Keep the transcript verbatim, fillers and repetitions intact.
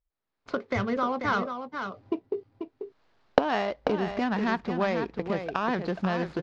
That's what family's all about. all about. But it is going to have to wait because I have just noticed